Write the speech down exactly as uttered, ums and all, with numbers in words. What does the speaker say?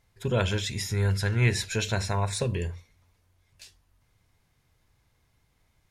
która rzecz istniejąca nie jest sprzeczna sama w sobie?